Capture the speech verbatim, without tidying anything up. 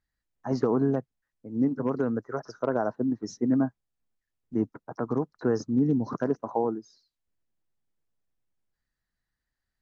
عايز اقول لك ان انت برضه لما تروح تتفرج على فيلم في السينما بيبقى تجربته يا زميلي مختلفة خالص.